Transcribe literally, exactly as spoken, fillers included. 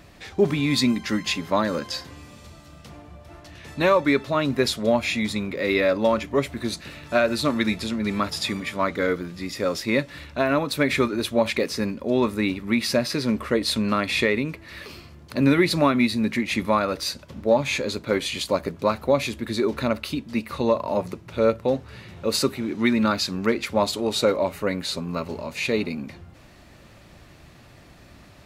We'll be using Druchii Violet. Now I'll be applying this wash using a uh, larger brush because uh, there's not really doesn't really matter too much if I go over the details here, and I want to make sure that this wash gets in all of the recesses and creates some nice shading. And the reason why I'm using the Druchii Violet wash as opposed to just like a black wash is because it will kind of keep the colour of the purple. It'll still keep it really nice and rich whilst also offering some level of shading.